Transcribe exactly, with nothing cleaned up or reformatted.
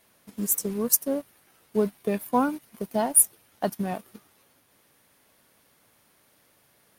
Mister Wooster would perform the task admirably.